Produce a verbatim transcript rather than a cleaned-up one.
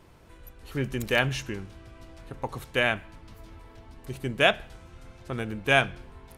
Ich will den Dam spielen. Ich hab Bock auf Dam. Nicht den Dab, sondern den Dam.